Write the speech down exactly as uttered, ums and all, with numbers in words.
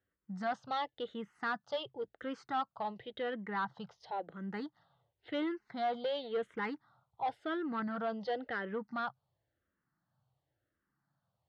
जसमा केही साँच्चै उत्कृष्ट कम्प्युटर ग्राफिक्स छ भन्दै फिल्मफेयरले यसलाई असल मनोरञ्जनका रूपमा